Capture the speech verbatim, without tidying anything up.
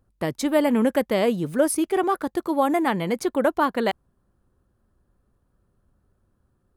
தச்சு வேலை நுணுக்கத்த இவ்ளோ சீக்கிரமா கத்துக்குவான்னு நான் நெனச்சு கூட பாக்கல.